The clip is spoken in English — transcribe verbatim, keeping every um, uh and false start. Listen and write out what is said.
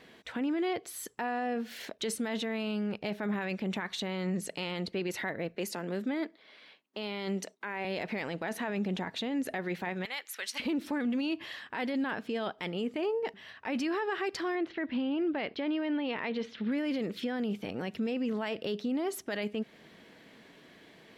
twenty minutes of just measuring if I'm having contractions and baby's heart rate based on movement. And I apparently was having contractions every five minutes, which they informed me. I did not feel anything. I do have a high tolerance for pain, but genuinely, I just really didn't feel anything. Like maybe light achiness, but I think